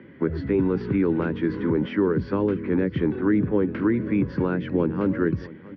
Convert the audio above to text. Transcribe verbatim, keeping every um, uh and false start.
with stainless steel latches to ensure a solid connection. three point three feet slash one hundreds.